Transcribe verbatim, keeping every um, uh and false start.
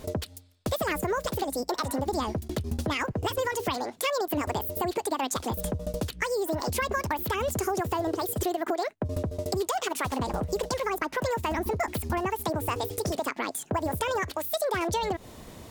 This allows for more flexibility in editing the video. Now, let's move on to framing. Tanya needs some help with this, so we put together a checklist. Are you using a tripod or a stand to hold your phone in place through the recording? If you don't have a tripod available, you can improvise by propping your phone on some books or another stable surface to keep it upright, whether you're standing up or sitting down during the...